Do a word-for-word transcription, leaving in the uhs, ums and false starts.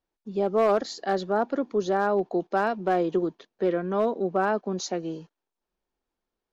Llavors es va proposar ocupar Beirut, però no ho va aconseguir.